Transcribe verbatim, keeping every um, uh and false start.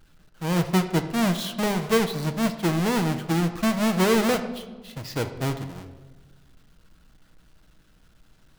I think a few small doses of Eastern knowledge will improve you very much, she said pointedly.